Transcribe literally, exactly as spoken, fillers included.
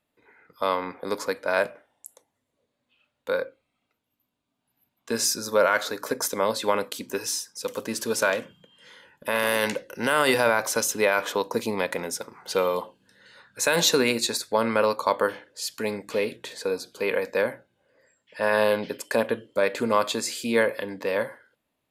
Um, it looks like that, but this is what actually clicks the mouse. You want to keep this, so put these two aside. And now you have access to the actual clicking mechanism. So essentially it's just one metal copper spring plate, so there's a plate right there, and it's connected by two notches here and there.